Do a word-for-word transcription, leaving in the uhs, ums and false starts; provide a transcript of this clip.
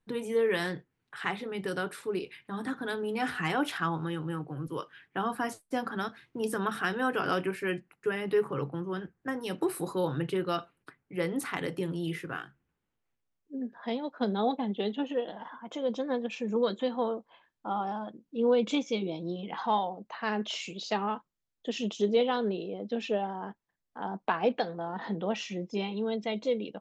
堆积的人还是没得到处理，然后他可能明年还要查我们有没有工作，然后发现可能你怎么还没有找到就是专业对口的工作，那你也不符合我们这个人才的定义，是吧？嗯，很有可能，我感觉就是啊这个真的就是，如果最后呃因为这些原因，然后他取消，就是直接让你就是呃白等了很多时间，因为在这里的